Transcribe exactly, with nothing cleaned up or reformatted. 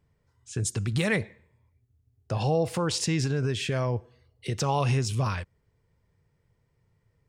since the beginning. The whole first season of this show, it's all his vibe.